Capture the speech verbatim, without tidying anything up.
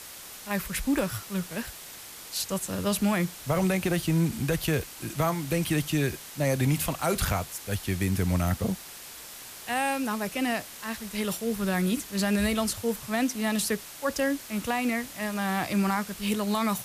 vrij voorspoedig, gelukkig. Dus dat, uh, dat is mooi. Waarom denk je dat je, dat je, waarom denk je, dat je nou ja, er niet van uitgaat dat je wint in Monaco? Uh, nou, wij kennen eigenlijk de hele golven daar niet. We zijn de Nederlandse golven gewend. Die zijn een stuk korter en kleiner. En uh, in Monaco heb je hele lange